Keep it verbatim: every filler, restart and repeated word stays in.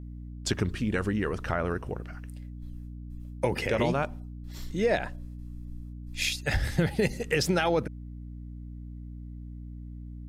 to compete every year with Kyler at quarterback. Okay. Got all that? Yeah. Isn't that what